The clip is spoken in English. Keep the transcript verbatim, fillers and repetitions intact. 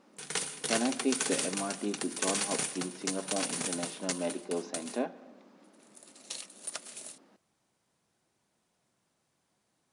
Can I take the M R T to Johns Hopkins Singapore International Medical Centre?